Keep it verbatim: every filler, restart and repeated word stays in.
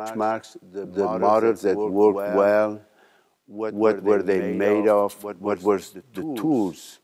Marx, the, the models that worked well, what, what were they made of, what were the tools